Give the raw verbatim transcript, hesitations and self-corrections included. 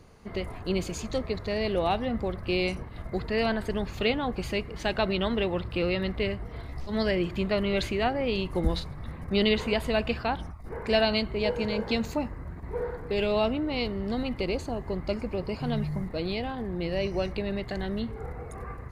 Y necesito que ustedes lo hablen porque ustedes van a hacer un freno aunque se saca mi nombre, porque obviamente somos de distintas universidades y como mi universidad se va a quejar, claramente ya tienen quién fue. Pero a mí me, no me interesa, con tal que protejan a mis compañeras, me da igual que me metan a mí.